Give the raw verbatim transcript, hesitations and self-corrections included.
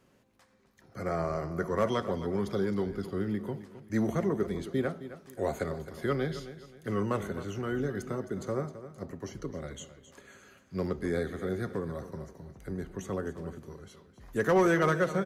para decorarla cuando uno está leyendo un texto bíblico, dibujar lo que te inspira o hacer anotaciones en los márgenes. Es una Biblia que está pensada a propósito para eso. No me pidáis referencias porque no las conozco. Es mi esposa la que conoce todo eso. Y acabo de llegar a casa